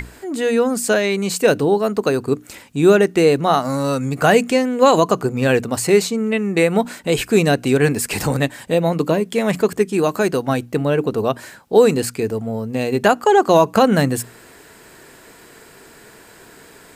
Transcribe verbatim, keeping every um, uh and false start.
さんじゅうよんさいにしては童顔とかよく言われて、まあ、うん、外見は若く見られると、まあ、精神年齢も低いなって言われるんですけどもね、えー、まあ、ほんと外見は比較的若いと、まあ、言ってもらえることが多いんですけれどもね、でだからかわかんないんです